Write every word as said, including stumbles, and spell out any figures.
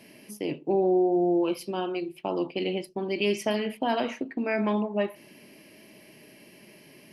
Assim, o, esse meu amigo falou que ele responderia isso, aí ele falou, eu acho que o meu irmão não vai